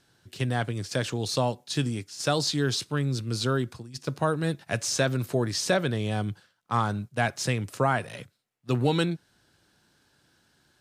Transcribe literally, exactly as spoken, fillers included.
kidnapping and sexual assault to the Excelsior Springs, Missouri Police Department at seven forty-seven a.m. on that same Friday. The woman